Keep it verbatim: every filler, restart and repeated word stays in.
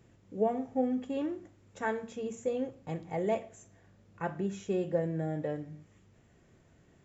Wong Hung Khim Chan Chee Seng and Alex Abisheganaden